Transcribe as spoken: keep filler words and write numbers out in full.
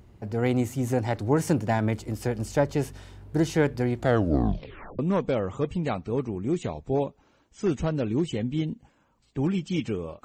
The rainy season had worsened damage in certain stretches, but assured the repair work. 诺贝尔和平奖得主刘晓波、四川的刘贤斌、独立记者